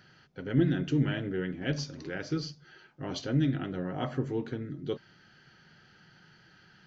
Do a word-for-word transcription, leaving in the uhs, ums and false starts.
A woman and two men wearing hats and glasses are standing under a Afro-Vulcan.